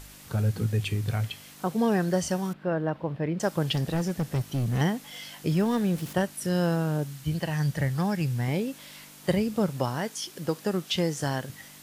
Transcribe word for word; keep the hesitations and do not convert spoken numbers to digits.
alături de cei dragi. Acum mi-am dat seama că la conferința Concentrează-te pe tine, eu am invitat dintre antrenorii mei trei bărbați, doctorul Cezar,